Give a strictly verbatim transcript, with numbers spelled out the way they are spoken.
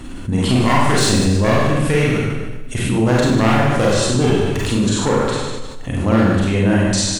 And the king offers him his love and favor if he will let him ride with us to live at the king's court and learn to be a knight.